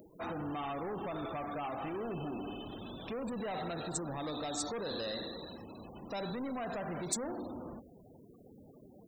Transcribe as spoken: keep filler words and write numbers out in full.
মারুফান ফাকাতিউহু, কেউ যদি আপনার কিছু ভালো কাজ করে দেয় তার বিনিময়ে তাকে কিছু